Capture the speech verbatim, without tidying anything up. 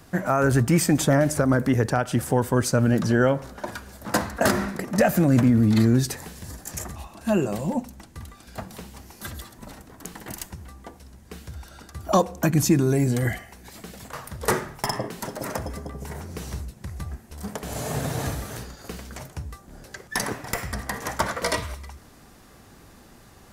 Uh, there's a decent chance that might be Hitachi four four seven eight zero. That could definitely be reused. Oh, hello. Oh, I can see the laser.